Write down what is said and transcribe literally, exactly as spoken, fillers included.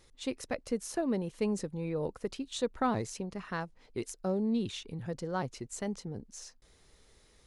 She expected so many things of New York that each surprise seemed to have its own niche in her delighted sentiments.